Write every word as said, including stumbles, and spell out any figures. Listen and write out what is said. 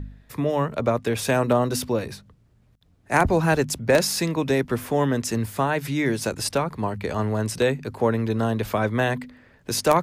More about their sound-on displays. Apple had its best single-day performance in five years at the stock market on Wednesday, according to nine to five Mac. The stock